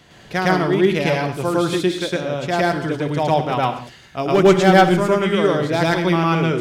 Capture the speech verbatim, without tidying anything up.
kind of recap the first six uh, chapters that we talked about. Uh, what, what you have in front of you are exactly my notes.